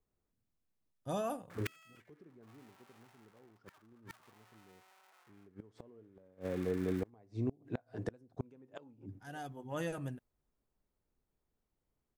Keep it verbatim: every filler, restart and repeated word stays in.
اه. من كتر الجامدين، من كتر الناس اللي بقوا شاطرين، من كتر الناس اللي اللي بيوصلوا لل- لل- للي هم عايزينه، لا انت لازم تكون جامد قوي. انا بابايا من